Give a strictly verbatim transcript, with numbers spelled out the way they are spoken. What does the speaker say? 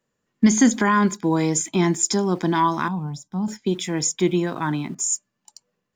Missus Brown's Boys and Still Open All Hours both feature a studio audience.